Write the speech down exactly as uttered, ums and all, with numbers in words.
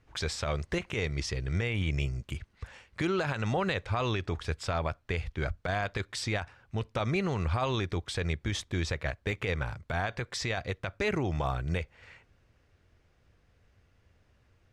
on tekemisen meininki. Kyllähän monet hallitukset saavat tehtyä päätöksiä, mutta minun hallitukseni pystyy sekä tekemään päätöksiä että perumaan ne.